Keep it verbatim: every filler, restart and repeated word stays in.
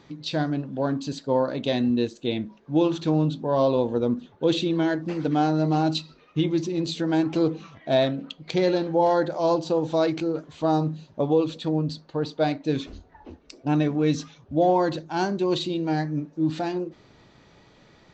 Charmin weren't to score again in this game. Wolf Tones were all over them. Oisin Martin, the man of the match, he was instrumental. Um, Caelan Ward, also vital from a Wolf Tones perspective. And it was Ward and Oisin Martin who found